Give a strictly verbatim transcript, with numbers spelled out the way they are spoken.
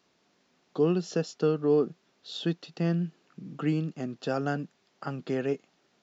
Gloucester Road Swettenham Green and Jalan Anggerek